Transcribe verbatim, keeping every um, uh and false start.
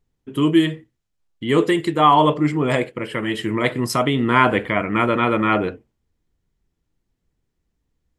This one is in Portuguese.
YouTube e eu tenho que dar aula pros moleques, praticamente. Os moleques não sabem nada, cara. Nada, nada, nada.